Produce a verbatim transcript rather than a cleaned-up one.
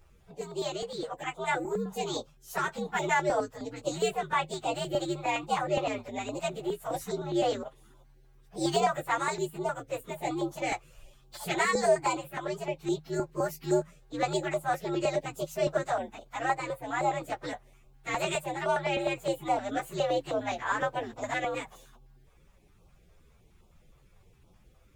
ఉంది అనేది ఒక రకంగా ఊహించని షాకింగ్ పరిణామం అవుతుంది. ఇప్పుడు తెలుగుదేశం పార్టీకి అదే జరిగిందా అంటే అవునే అంటున్నారు. ఎందుకంటే ఇది సోషల్ మీడియా యుగం. ఏదైనా ఒక సవాల్ విసింది, ఒక ప్రశ్న సంధించిన క్షణాల్లో దానికి సంబంధించిన ట్వీట్లు, పోస్టులు ఇవన్నీ కూడా సోషల్ మీడియాలో ప్రత్యక్షమైపోతూ ఉంటాయి. తర్వాత దానికి సమాధానం చెప్పలేం. తాజాగా చంద్రబాబు నాయుడు గారు చేసిన విమర్శలు ఏవైతే ఉన్నాయో, ఆరోపణలు ప్రధానంగా